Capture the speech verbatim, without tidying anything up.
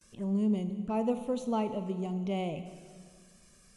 illumined by the first light of the young day.